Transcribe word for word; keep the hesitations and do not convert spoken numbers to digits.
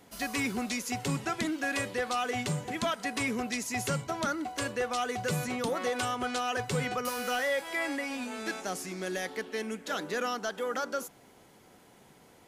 ਵੱਜਦੀ ਹੁੰਦੀ ਸੀ ਤੂੰ ਦਵਿੰਦਰ ਦਿਵਾਲੀ ਨੀ ਵੱਜਦੀ ਹੁੰਦੀ ਸੀ ਸਤਵੰਤ ਦਿਵਾਲੀ ਦੱਸੀ ਉਹਦੇ ਨਾਮ ਨਾਲ ਕੋਈ ਬੁਲਾਉਂਦਾ ਏ ਕਿ ਨਹੀਂ ਦਿੱਤਾ ਸੀ ਮੈਂ ਲੈ ਕੇ ਤੈਨੂੰ ਝਾਂਜਰਾਂ ਦਾ ਜੋੜਾ ਦੱਸ